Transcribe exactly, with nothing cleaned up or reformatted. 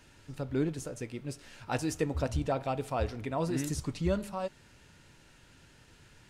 verblödet ist als Ergebnis. Also ist Demokratie da gerade falsch. Und genauso mhm. ist Diskutieren falsch.